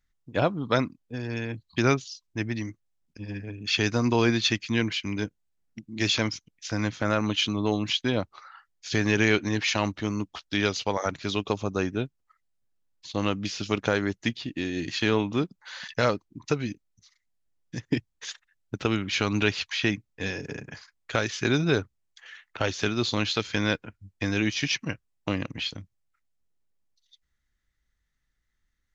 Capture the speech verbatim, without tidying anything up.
Ya abi ben eee, biraz ne bileyim eee, şeyden dolayı da çekiniyorum şimdi. Geçen sene Fener maçında da olmuştu ya. Fener'e yenip şampiyonluk kutlayacağız falan. Herkes o kafadaydı. Sonra bir sıfır kaybettik. Eee, şey oldu. Ya tabii tabii şu an rakip şey eee Kayseri de. Kayseri de sonuçta Fener, Fener'e üç üç mü oynamışlar?